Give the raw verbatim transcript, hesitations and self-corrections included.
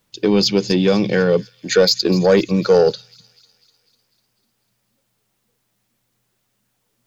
It was with a young Arab, dressed in white and gold.